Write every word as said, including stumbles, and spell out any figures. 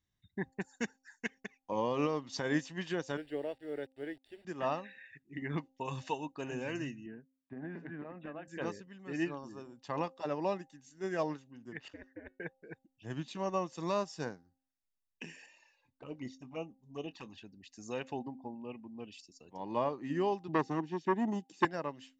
Oğlum sen hiç bilmiyorsun. Senin coğrafya öğretmeni kimdi lan? Ya Pa- Pamukkale neredeydi ya? Denizli lan, Denizli Çanakkale. nasıl bilmezsin Denizli. anasını? Çanakkale ulan, ikisini de yanlış bildin. Ne biçim adamsın lan sen? Kanka işte ben bunlara çalışıyordum işte. Zayıf olduğum konular bunlar işte zaten. Vallahi iyi oldu. Ben sana bir şey söyleyeyim mi? İyi ki seni aramışım.